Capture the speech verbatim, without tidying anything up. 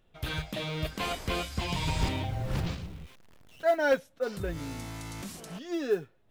ጤና ይስጥልኝ። ይህ